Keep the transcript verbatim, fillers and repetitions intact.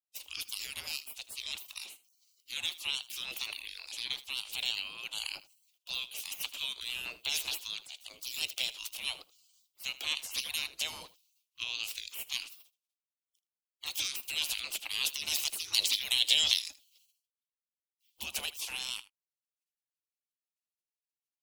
We'll do it through